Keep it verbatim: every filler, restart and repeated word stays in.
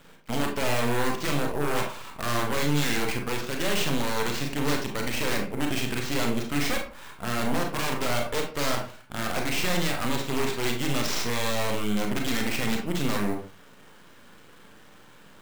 Вот, а, тему о а, войне и вообще происходящем российские власти пообещали вытащить россиян из трущоб, а, но, правда, это а, обещание, оно слилось воедино с а, другими обещаниями Путина